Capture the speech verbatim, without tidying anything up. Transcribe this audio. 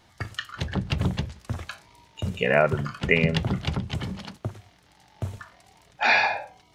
Get out of the damn...